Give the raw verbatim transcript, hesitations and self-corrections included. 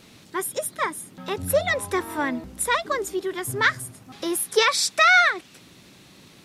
Was ist das? Erzähl uns davon. Zeig uns, wie du das machst. Ist ja stark.